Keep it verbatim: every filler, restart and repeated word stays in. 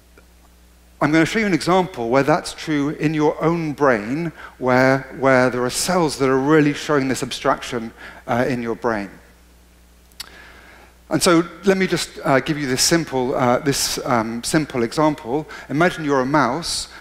I'm going to show you an example where that's true in your own brain, where, where there are cells that are really showing this abstraction uh, in your brain. And so let me just uh, give you this simple, uh, this um, simple example. Imagine you're a mouse